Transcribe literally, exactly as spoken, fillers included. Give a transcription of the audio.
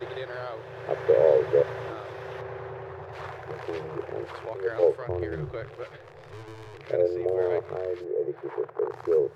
Take it in or out. After all, yeah. Um, just walk around the front here real quick, but kind of see where I can.